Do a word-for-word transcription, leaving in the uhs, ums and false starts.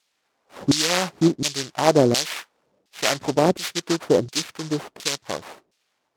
Früher hielt man den Aderlass für ein probates Mittel zur Entgiftung des Körpers.